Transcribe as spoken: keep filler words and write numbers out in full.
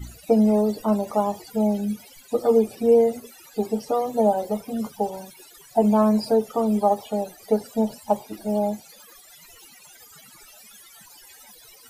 Fingers on a glass ring will overhear the whistle they are looking for, a non-circling vulture just sniffs at the air.